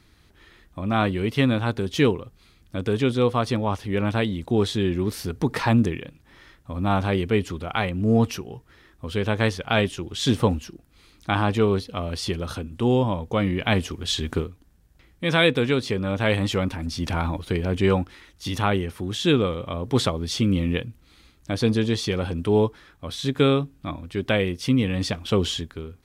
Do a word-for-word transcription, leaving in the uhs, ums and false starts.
哦，那有一天呢，他得救了。那得救之后发现，哇，原来他已过是如此不堪的人。哦，那他也被主的爱摸着。哦，所以他开始爱主、侍奉主。那他就呃写了很多哦关于爱主的诗歌。因为他在得救前呢，他也很喜欢弹吉他，哦，所以他就用吉他也服侍了呃不少的青年人。那甚至就写了很多哦诗歌哦，就带青年人享受诗歌。